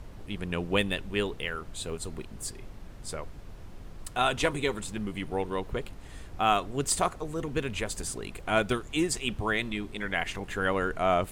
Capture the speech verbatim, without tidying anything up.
even know when that will air, so it's a wait and see. So, uh, jumping over to the movie world real quick, uh, let's talk a little bit of Justice League. Uh, there is a brand new international trailer uh,